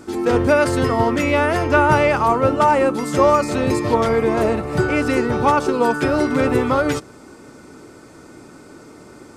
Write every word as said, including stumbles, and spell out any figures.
Third person or me and I are reliable sources quoted. Is it impartial or filled with emotion?